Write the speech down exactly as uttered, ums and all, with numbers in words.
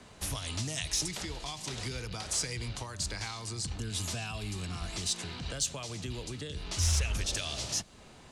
Find next. We feel awfully good about saving parts to houses. There's value in our history. That's why we do what we do. Salvage Dogs.